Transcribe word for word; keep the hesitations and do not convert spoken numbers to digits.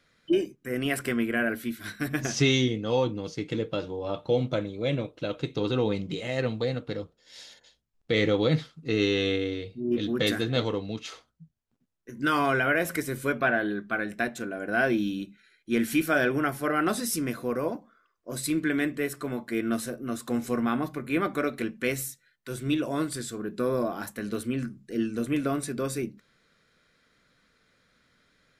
Y tenías que emigrar al FIFA. Sí, no, no sé qué le pasó a Company. Bueno, claro que todos se lo vendieron, bueno, pero, pero bueno, eh, Y el P E S pucha. desmejoró mucho. No, la verdad es que se fue para el, para el tacho, la verdad, y, y el FIFA de alguna forma, no sé si mejoró o simplemente es como que nos, nos conformamos, porque yo me acuerdo que el PES dos mil once, sobre todo hasta el dos mil, el dos mil once, doce